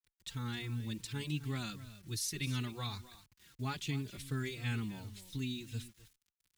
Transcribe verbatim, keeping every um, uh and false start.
time when Tiny Grub was sitting on a rock, watching a furry animal flee the